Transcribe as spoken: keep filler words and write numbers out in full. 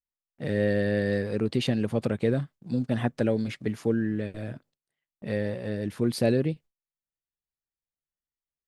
روتيشن لفترة كده، ممكن حتى لو مش بالفول، آه، آه، الفول سالري.